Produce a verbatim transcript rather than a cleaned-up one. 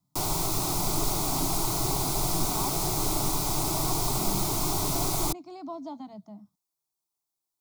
के लिए बहुत ज्यादा रहता है।